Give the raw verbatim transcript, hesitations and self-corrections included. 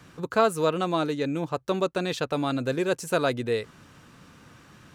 Abkhaz ವರ್ಣಮಾಲೆಯನ್ನು ಹತ್ತೊಂಬತ್ತನೇ ಶತಮಾನದಲ್ಲಿ ರಚಿಸಲಾಗಿದೆ.